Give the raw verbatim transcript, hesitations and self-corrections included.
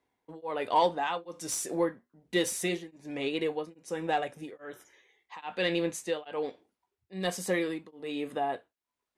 war, like all that was dec- were decisions made. It wasn't something that like the Earth happened, and even still, I don't necessarily believe that